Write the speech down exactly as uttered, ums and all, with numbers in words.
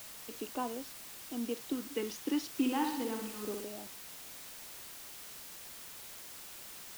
ratificades en virtut dels tres pilars de la Unió Europea.